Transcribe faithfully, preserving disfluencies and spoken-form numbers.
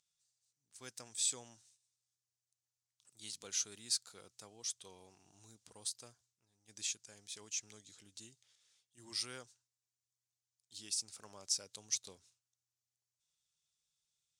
в этом всем есть большой риск того, что мы просто не досчитаемся очень многих людей. И уже есть информация о том, что